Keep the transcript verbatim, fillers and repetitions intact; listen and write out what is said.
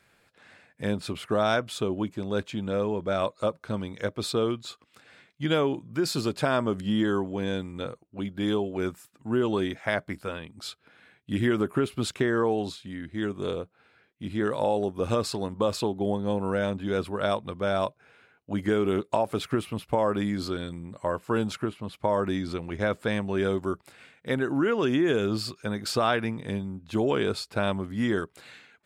and subscribe so we can let you know about upcoming episodes. You know, this is a time of year when uh, we deal with really happy things. You hear the Christmas carols, you hear the, you hear all of the hustle and bustle going on around you as we're out and about. We go to office Christmas parties and our friends' Christmas parties, and we have family over. And it really is an exciting and joyous time of year.